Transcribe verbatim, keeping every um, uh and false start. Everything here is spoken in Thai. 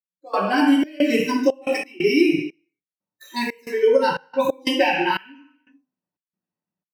ก่อนหน้านี้ไม่ได้เห็นทำตัวปกติดีใครจะไปรู้ล่ะว่าเขาคิดแบบนั้น